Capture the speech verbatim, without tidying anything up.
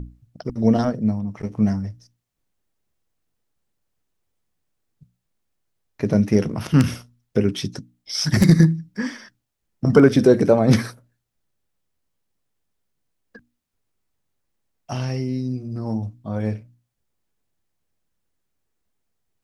¿Alguna vez? No, no creo que una vez. Qué tan tierno. Peluchito. ¿Un peluchito de qué tamaño? Ay, no. A ver.